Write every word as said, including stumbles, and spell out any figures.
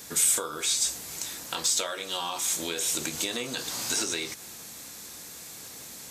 First, I'm starting off with the beginning. This is a